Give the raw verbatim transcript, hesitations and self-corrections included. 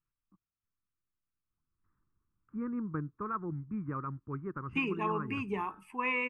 ¿Quién inventó la bombilla o la ampolleta? No sé Sí, cómo le la llaman allá. bombilla fue